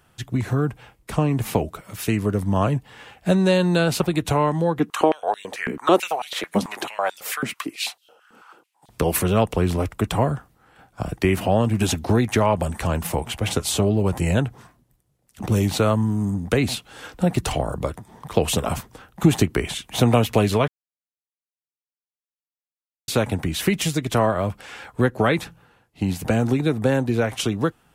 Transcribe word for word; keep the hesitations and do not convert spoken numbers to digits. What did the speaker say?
We heard Kind Folk, a favourite of mine, and then uh, something guitar, more guitar-oriented. Not that the White Sheep wasn't guitar in the first piece. Bill Frisell plays electric guitar. Uh, Dave Holland, who does a great job on Kind Folk, especially that solo at the end, plays um, bass. Not guitar, but close enough. Acoustic bass. Sometimes plays electric. Second piece features the guitar of Rick Wright. He's the band leader. The band is actually Rick